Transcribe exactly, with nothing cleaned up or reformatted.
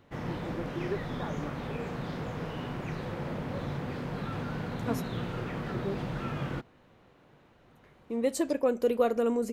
Invece per quanto riguarda la musica